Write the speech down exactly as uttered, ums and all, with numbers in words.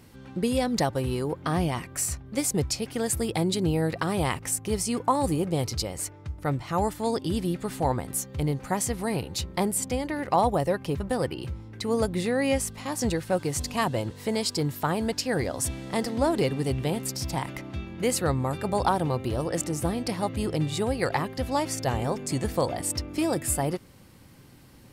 B M W iX. This meticulously engineered iX gives you all the advantages, from powerful E V performance, an impressive range, and standard all-weather capability, to a luxurious passenger-focused cabin finished in fine materials and loaded with advanced tech. This remarkable automobile is designed to help you enjoy your active lifestyle to the fullest. Feel excited